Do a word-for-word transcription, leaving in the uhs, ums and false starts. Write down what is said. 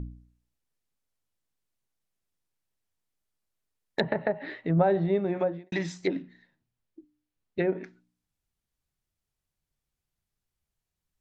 Imagino, imagino. Eles, ele, eu,